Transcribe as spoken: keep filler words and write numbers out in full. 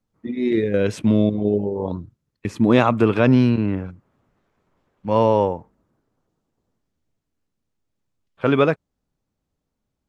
في اسمه اسمه ايه، عبد الغني. اه. خلي بالك.